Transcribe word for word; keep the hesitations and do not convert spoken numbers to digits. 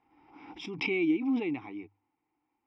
जुथेयै बुजायनो हायो